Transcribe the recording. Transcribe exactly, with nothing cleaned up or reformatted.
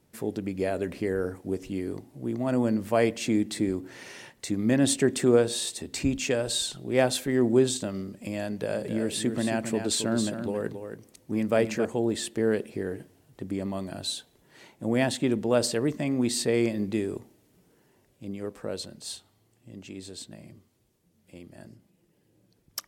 To be gathered here with you. We want to invite you to, to minister to us, to teach us. We ask for your wisdom and uh, your, your supernatural, supernatural discernment, discernment Lord. Lord. We invite we your invite- Holy Spirit here to be among us. And we ask you to bless everything we say and do in your presence. In Jesus' name, amen.